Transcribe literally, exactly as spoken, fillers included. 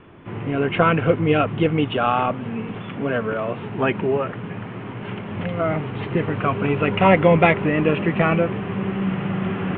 You know, they're trying to hook me up, give me jobs, and whatever else. Like what? Uh, just different companies, like kind of going back to the industry, kind of.